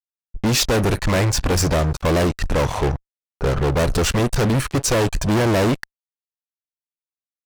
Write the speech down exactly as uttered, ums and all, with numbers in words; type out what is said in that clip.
ist der Gemeindepräsident von Laic Trochu. Der Roberto Schmidt hat aufgezeigt, wie Laic